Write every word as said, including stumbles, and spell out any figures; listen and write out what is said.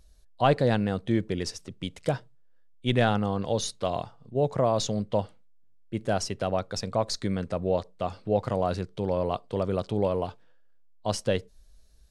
Aikajänne on tyypillisesti pitkä. Ideana on ostaa vuokra-asunto, pitää sitä vaikka sen kaksikymmentä vuotta vuokralaisilta tuloilla, tulevilla tuloilla asteittain